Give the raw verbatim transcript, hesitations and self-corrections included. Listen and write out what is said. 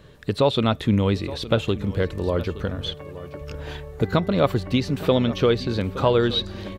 It's also not too noisy, especially compared to the larger printers. The company offers decent filament choices and colors,